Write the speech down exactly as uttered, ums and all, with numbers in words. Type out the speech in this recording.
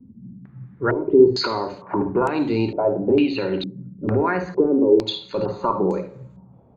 Wrapped in scarf and blinded by the blizzard, the boy scrambled for the subway.